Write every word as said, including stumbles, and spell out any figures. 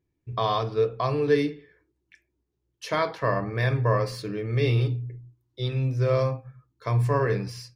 are the only charter members remain in the conference.